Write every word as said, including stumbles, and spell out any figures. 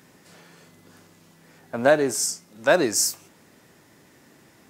And that is, that is